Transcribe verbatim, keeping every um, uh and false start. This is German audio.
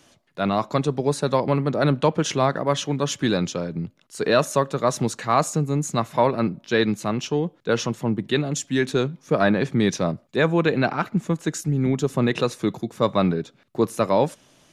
Danach konnte Borussia Dortmund mit einem Doppelschlag aber schon das Spiel entscheiden. Zuerst sorgte Rasmus Carstensens nach Foul an Jadon Sancho, der schon von Beginn an spielte, für einen Elfmeter. Der wurde in der achtundfünfzigsten Minute von Niklas Füllkrug verwandelt. Kurz darauf